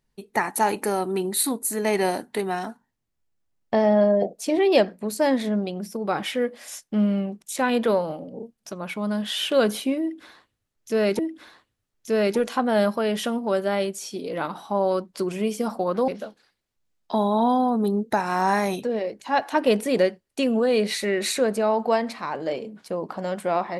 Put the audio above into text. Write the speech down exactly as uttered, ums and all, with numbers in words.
打造一个民宿之类的，对吗？呃，其实也不算是民宿吧，是嗯，像一种怎么说呢，社区。对，就对，就是他们会生活在一起，然后组织一些活动的。哦，明白。对，他，他给自己的定位是社交观察类，就可能主要还